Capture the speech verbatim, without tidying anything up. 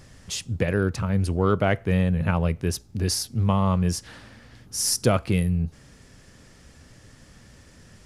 better times were back then, and how like this this mom is stuck in